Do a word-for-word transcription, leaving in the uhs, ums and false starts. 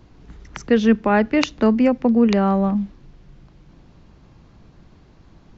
скажи папе чтоб я погуляла